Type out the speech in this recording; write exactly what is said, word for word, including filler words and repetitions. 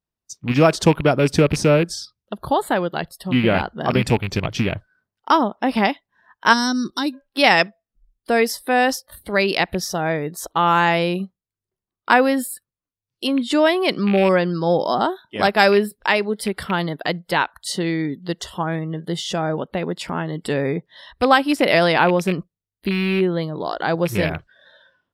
Would you like to talk about those two episodes? Of course I would like to talk you about go. them. I've been talking too much. You go. Oh, okay. Um, I yeah, those first three episodes, I I was enjoying it more and more. Yeah. Like I was able to kind of adapt to the tone of the show, what they were trying to do. But like you said earlier, I wasn't feeling a lot. I wasn't yeah.